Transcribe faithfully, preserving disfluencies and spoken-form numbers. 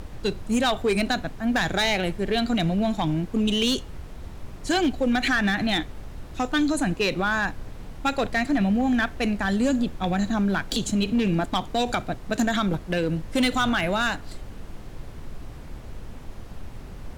จุดที่เราคุยกันตั้งแต่ตั้งแต่แรกเลยคือเรื่องข้าวเหนียวมะม่วงของคุณมิลลิซึ่งคุณมัทานะเนี่ยเขาตั้งข้อสังเกตว่าปรากฏการณ์ข้าวเหนียวมะม่วงนับเป็นการเลือกหยิบเอาวัฒนธรรมหลักอีกชนิดหนึ่งมาตอบโต้กับวัฒนธรรมหลักเดิมคือในความหมายว่า